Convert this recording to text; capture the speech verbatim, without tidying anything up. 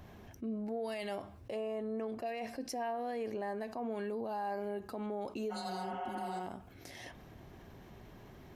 Bueno, eh, nunca había escuchado de Irlanda como un lugar como ideal para,